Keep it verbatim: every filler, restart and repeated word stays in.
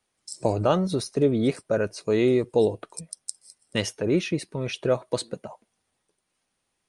Богдан зустрів їх перед своєю полоткою. Найстаріший з-поміж трьох поспитав: